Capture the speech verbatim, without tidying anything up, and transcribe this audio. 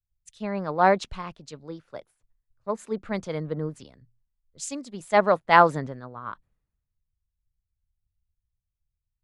carrying a large package of leaflets, closely printed in Venusian. There seemed to be several thousand in the lot.